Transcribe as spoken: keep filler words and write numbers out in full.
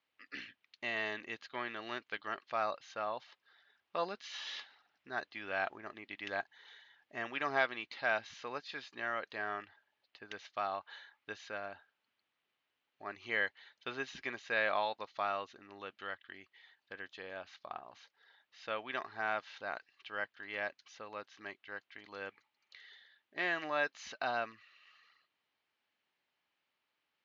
and it's going to lint the grunt file itself. Well, let's not do that. We don't need to do that. And we don't have any tests, so let's just narrow it down to this file, this uh, one here. So this is going to say all the files in the lib directory that are J S files. So we don't have that directory yet, so let's make directory lib. And let's um,